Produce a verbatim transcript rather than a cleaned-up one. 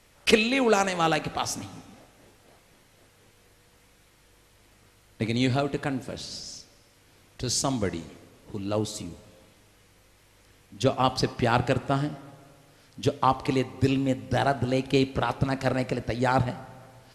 खिल्ली उड़ाने वाला के पास नहीं, लेकिन you have to confess to somebody who loves you, जो आपसे प्यार करता है, जो आपके लिए दिल में दर्द लेके प्रार्थना करने के लिए तैयार है,